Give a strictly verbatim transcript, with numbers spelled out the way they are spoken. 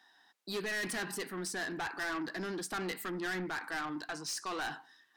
you're going to interpret it from a certain background and understand it from your own background as a scholar.